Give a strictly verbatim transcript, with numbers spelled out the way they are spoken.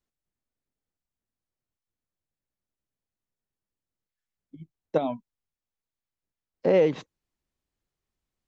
Então, é,